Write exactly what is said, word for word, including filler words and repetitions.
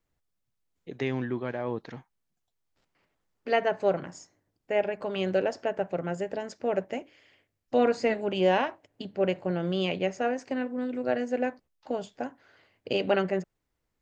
de un lugar a otro. Plataformas. Te recomiendo las plataformas de transporte por seguridad y por economía. Ya sabes que en algunos lugares de la costa, eh, bueno, aunque en